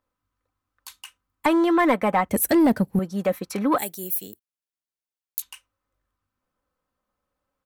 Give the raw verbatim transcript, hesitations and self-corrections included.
An yi mana gada ta tsallaka kogi da fitilu a gefe.